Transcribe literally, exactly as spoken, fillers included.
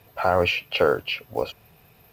parish church was